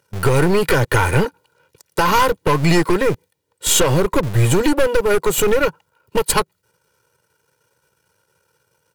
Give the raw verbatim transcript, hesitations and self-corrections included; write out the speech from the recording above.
गर्मीका कारण तार पग्लिएकोले शहरको बिजुली बन्द भएको सुनेर म छक्क